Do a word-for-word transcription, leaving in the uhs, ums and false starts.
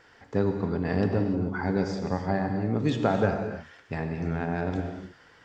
محتاجه كبني آدم، وحاجة الصراحة يعني مفيش بعدها. يعني ما